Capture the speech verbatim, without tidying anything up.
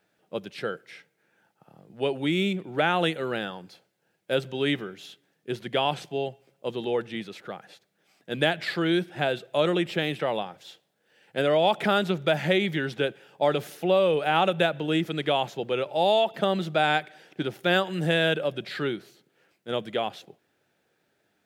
of the church. Uh, what we rally around as believers is the gospel of the Lord Jesus Christ. And that truth has utterly changed our lives. And there are all kinds of behaviors that are to flow out of that belief in the gospel, but it all comes back to the fountainhead of the truth and of the gospel.